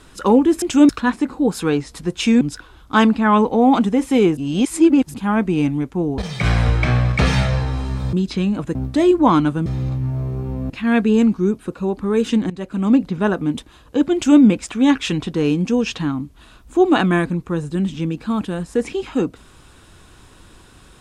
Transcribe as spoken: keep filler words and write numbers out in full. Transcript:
Oldest endurance classic horse race to the tunes. I'm Carol Orr and this is the C B S Caribbean Report. Meeting of the day one of a Caribbean Group for Cooperation and Economic Development opened to a mixed reaction today in Georgetown. Former American President Jimmy Carter says he hopes